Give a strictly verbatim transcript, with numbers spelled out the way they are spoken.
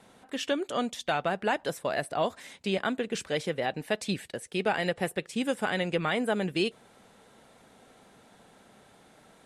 Gestimmt und dabei bleibt es vorerst auch. Die Ampelgespräche werden vertieft. Es gebe eine Perspektive für einen gemeinsamen Weg.